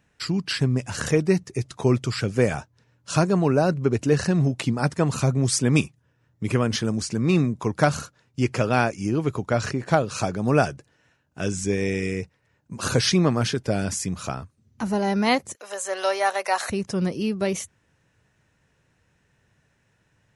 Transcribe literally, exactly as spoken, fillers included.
שוט שמאחדת את כל תושביה. חג המולד בבית לחם הוא כמעט גם חג מוסלמי, מכיוון שלמוסלמים כל כך יקרה העיר וכל כך יקר חג המולד. אז uh, חשים ממש את השמחה. אבל האמת, וזה לא יהיה הרגע הכי עיתונאי בהיסטוריה,